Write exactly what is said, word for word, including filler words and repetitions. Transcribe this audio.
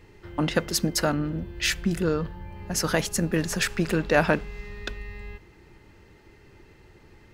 Und ich habe das mit so einem Spiegel, also rechts im Bild ist ein Spiegel, der halt